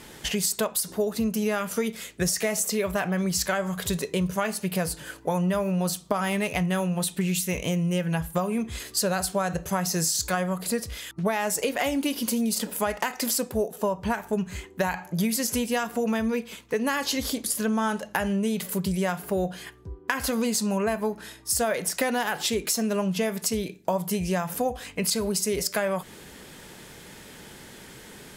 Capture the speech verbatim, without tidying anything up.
actually stopped supporting D D R three, the scarcity of that memory skyrocketed in price because, well, no one was buying it and no one was producing it in near enough volume, so that's why the prices skyrocketed. Whereas if A M D continues to provide active support for a platform that uses D D R four memory, then that actually keeps the demand and need for D D R four at a reasonable level, so it's gonna actually extend the longevity of D D R four until we see it skyrocket.